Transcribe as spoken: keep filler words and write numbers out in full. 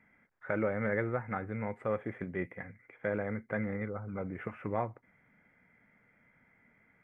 خلوا ايام الاجازه ده احنا عايزين نقعد سوا فيه في البيت، يعني كفايه الايام التانية يعني الواحد ما بيشوفش بعض.